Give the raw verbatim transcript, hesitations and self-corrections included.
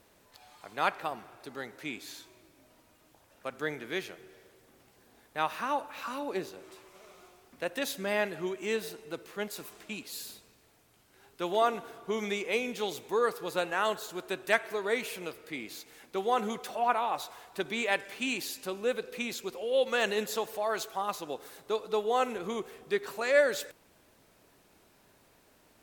I've not come to bring peace, but bring division. Now, how, how is it that this man who is the Prince of Peace, the one whom the angel's birth was announced with the declaration of peace, the one who taught us to be at peace, to live at peace with all men insofar as possible, the, the one who declares